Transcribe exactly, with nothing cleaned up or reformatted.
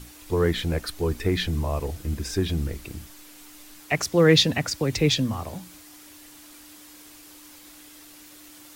Exploration-exploitation model in decision-making. Exploration-exploitation model.